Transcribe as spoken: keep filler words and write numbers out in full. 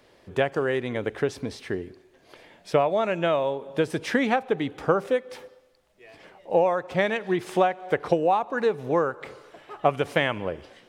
decorating of the Christmas tree. So I want to know, does the tree have to be perfect? Or can it reflect the cooperative work of the family?